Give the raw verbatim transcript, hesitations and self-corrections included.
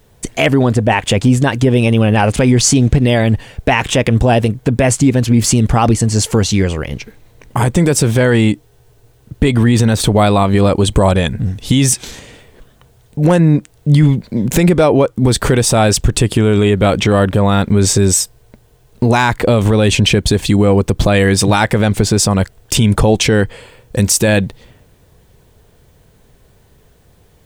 everyone to back check. He's not giving anyone an out. That's why you're seeing Panarin back check and play. I think the best defense we've seen probably since his first year as a Ranger. I think that's a very big reason as to why Laviolette was brought in. Mm. He's when you think about what was criticized particularly about Gerard Gallant was his lack of relationships, if you will, with the players, lack of emphasis on a team culture. Instead,